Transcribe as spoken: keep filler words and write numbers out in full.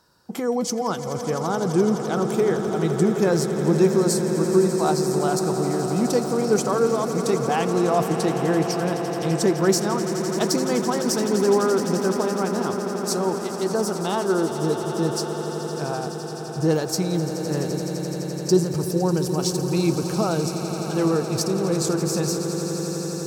I don't care which one. North Carolina, Duke, I don't care. I mean, Duke has ridiculous recruiting classes the last couple of years. But you take three of their starters off, you take Bagley off, you take Gary Trent, and you take Grayson Allen, that team ain't playing the same as they were that they're playing right now. So it, it doesn't matter that that, uh, that a team uh, didn't perform as much to me because there were extenuating circumstances.